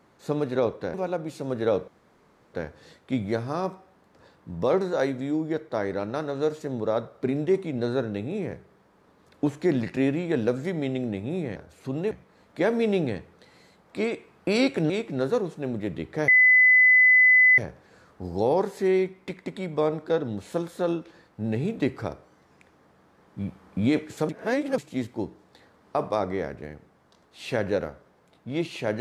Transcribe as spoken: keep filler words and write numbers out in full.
समझ रहा होता है, वाला भी समझ रहा होता है कि यहाँ बर्ड्स आई व्यू या तायराना नज़र से मुराद परिंदे की नज़र नहीं है, उसके लिटरेरी या लफ्जी मीनिंग नहीं है। सुनने क्या मीनिंग है कि एक एक नज़र उसने मुझे देखा है, गौर से टिकटिकी बांधकर मुसलसल नहीं देखा। ये समझना है इस चीज़ को। अब आगे आ जाए शाहजरा। ये शाहजरा